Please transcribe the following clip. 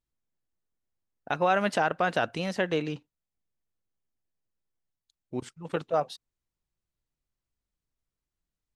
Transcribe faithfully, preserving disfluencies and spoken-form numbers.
अखबार में चार पांच आती हैं सर डेली। पूछ लूँ फिर तो आपसे।